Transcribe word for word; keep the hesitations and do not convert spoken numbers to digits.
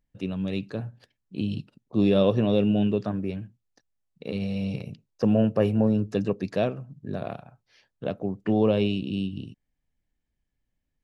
Latinoamérica y cuidado, sino del mundo también. Eh, somos un país muy intertropical, la, la cultura y,